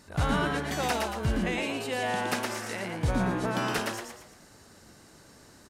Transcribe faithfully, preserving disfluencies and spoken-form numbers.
Undercover angels stand by my